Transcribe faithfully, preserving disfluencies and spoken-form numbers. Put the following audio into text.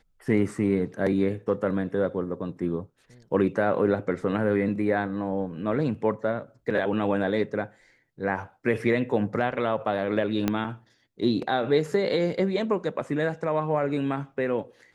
Sí, sí, ahí es totalmente de acuerdo contigo. Mm, Ahorita, hoy las personas de hoy en día no, no les importa crear una buena letra, las prefieren comprarla o pagarle a alguien más. Y a veces es, es bien porque así le das trabajo a alguien más, pero